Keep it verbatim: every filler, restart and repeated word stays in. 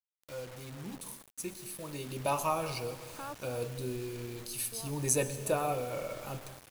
euh, des loutres, tu sais, qui font les, les barrages, euh, de, qui, qui ont des habitats euh, un peu